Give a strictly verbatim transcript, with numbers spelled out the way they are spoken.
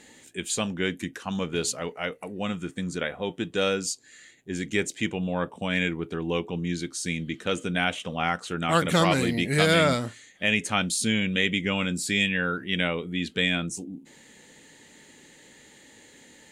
if some good could come of this, I, I one of the things that I hope it does is it gets people more acquainted with their local music scene, because the national acts are not going to probably be coming yeah. anytime soon. Maybe going and seeing your, you know, these bands